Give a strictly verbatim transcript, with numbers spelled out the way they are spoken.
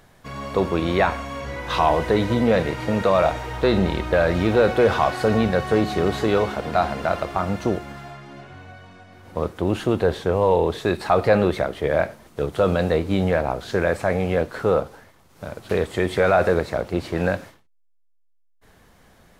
都不一样。好的音乐你听多了，对你的一个对好声音的追求是有很大很大的帮助。我读书的时候是朝天路小学，有专门的音乐老师来上音乐课，呃，所以学学了这个小提琴呢。